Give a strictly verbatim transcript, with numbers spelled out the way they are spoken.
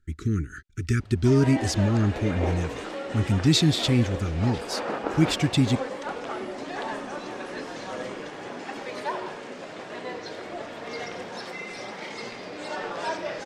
corner, adaptability is more important than ever. When conditions change without notice, quick strategic...